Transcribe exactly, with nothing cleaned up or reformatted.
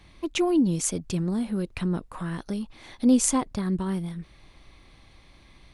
"I join you," said Dimmler, who had come up quietly, and he sat down by them.